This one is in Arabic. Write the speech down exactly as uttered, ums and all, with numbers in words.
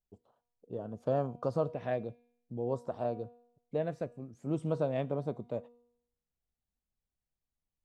يعني فاهم، كسرت حاجه، بوظت حاجه، تلاقي نفسك فل- فلوس مثلا. يعني انت مثلا كنت